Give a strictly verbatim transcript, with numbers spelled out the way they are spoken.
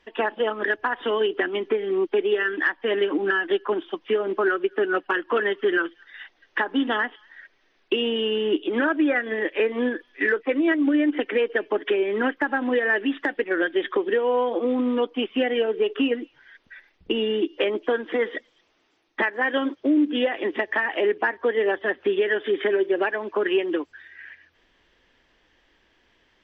que hacía un repaso y también ten, querían hacerle una reconstrucción, por lo visto, en los balcones de las cabinas. Y no habían, en, lo tenían muy en secreto porque no estaba muy a la vista, pero lo descubrió un noticiario de Kiel y entonces tardaron un día en sacar el barco de los astilleros y se lo llevaron corriendo.